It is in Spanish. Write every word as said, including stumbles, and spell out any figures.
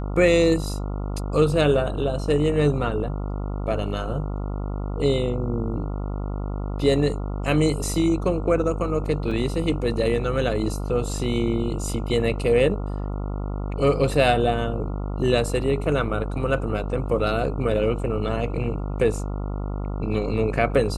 Pues, o sea, la, la serie no es mala, para nada. Em, tiene, a mí sí concuerdo con lo que tú dices y pues ya viéndome la visto, sí, sí tiene que ver. O, o sea, la, la serie de Calamar como la primera temporada, como era algo que no nada, pues nu- nunca pensé